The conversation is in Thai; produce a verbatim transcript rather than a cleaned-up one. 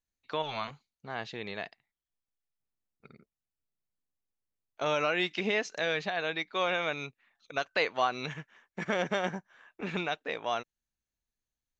โก้มั้งน่าชื่อนี้แหละเออโรดริเกสเออใช่โรดริโก้นั่นมันนักเตะบอลนักเตะบอล